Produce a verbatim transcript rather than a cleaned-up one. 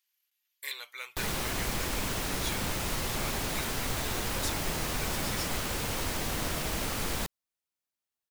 En la planta inferior de la construcción,